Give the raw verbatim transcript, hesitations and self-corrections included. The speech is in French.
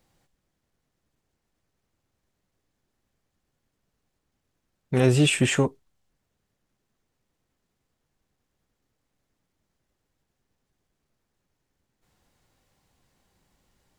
Vas-y, je suis chaud.